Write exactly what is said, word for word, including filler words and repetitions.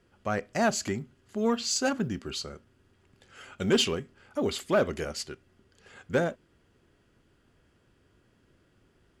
by asking for seventy percent. Initially, I was flabbergasted. That